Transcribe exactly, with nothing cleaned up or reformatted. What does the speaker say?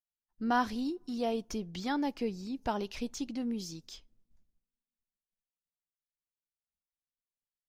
Marie y a été bien accueillie par les critiques de musique.